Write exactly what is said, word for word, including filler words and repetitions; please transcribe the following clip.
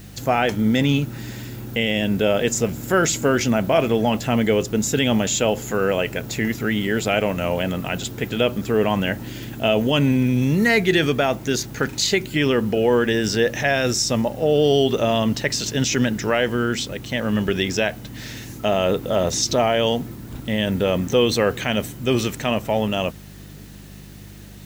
five Mini, and uh, it's the first version. I bought it a long time ago. It's been sitting on my shelf for like a two, three years, I don't know, and I just picked it up and threw it on there. Uh, one negative about this particular board is it has some old um, Texas Instrument drivers. I can't remember the exact uh, uh, style, and um, those are kind of those have kind of fallen out of